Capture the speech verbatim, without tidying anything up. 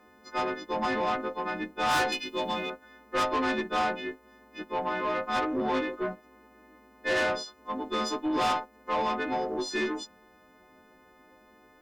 Escala de Tom maior da tonalidade de Dó maior. Para a tonalidade de Dó maior harmônica é a mudança do Lá para o Lá bemol, ou seja,